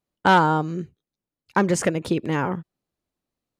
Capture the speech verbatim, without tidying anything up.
Um, I'm just going to keep now